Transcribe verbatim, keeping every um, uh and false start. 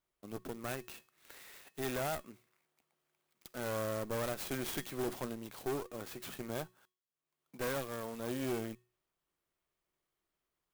en open mic. Et là, euh, bah voilà, ceux, ceux qui voulaient prendre le micro euh, s'exprimaient. D'ailleurs, euh, on a eu une